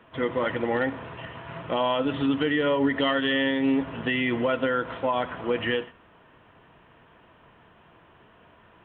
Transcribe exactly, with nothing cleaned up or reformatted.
two o'clock in the morning. Uh, this is a video regarding the weather clock widget